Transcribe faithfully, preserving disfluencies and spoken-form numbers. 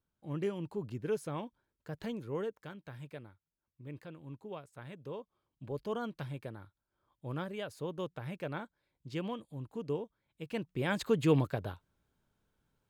ᱚᱸᱰᱮ ᱩᱱᱠᱩ ᱜᱤᱫᱽᱨᱟᱹ ᱥᱟᱶ ᱠᱟᱛᱷᱟᱧ ᱨᱚᱲᱮᱫ ᱠᱟᱱ ᱛᱟᱦᱮᱠᱟᱱᱟ ᱢᱮᱱᱠᱷᱟᱱ ᱩᱱᱠᱩᱣᱟᱜ ᱥᱟᱸᱦᱮᱫ ᱫᱚ ᱵᱚᱛᱚᱨᱟᱱ ᱛᱟᱦᱮᱸ ᱠᱟᱱᱟ ᱾ ᱚᱱᱟ ᱨᱮᱭᱟᱜ ᱥᱚ ᱫᱚ ᱛᱟᱦᱮᱸ ᱠᱟᱱᱟ ᱡᱮᱢᱚᱱ ᱩᱱᱠᱩ ᱫᱚ ᱮᱠᱮᱱ ᱯᱮᱸᱭᱟᱡ ᱠᱚ ᱡᱚᱢ ᱟᱠᱟᱫᱟ ᱾